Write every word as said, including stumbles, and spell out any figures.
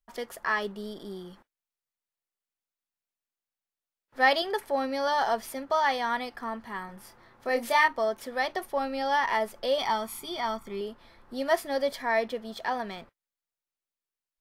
suffix I D E. Writing the formula of simple ionic compounds. For example, to write the formula as A L C L three, you must know the charge of each element.